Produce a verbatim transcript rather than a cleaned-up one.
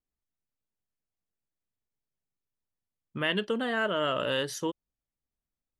मैंने तो ना यार